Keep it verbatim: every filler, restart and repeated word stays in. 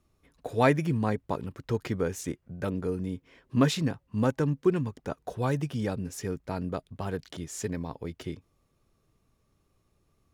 ꯈ꯭ꯋꯥꯏꯗꯒꯤ ꯃꯥꯏ ꯄꯥꯛꯅ ꯄꯨꯊꯣꯛꯈꯤꯕ ꯑꯁꯤ ꯗꯪꯒꯜꯅꯤ, ꯃꯁꯤꯅ ꯃꯇꯝ ꯄꯨꯝꯅꯃꯛꯇ ꯈ꯭ꯋꯥꯏꯗꯒꯤ ꯌꯥꯝꯅ ꯁꯦꯜ ꯇꯥꯟꯕ ꯚꯥꯔꯠꯀꯤ ꯁꯤꯅꯦꯃꯥ ꯑꯣꯏꯈꯤ꯫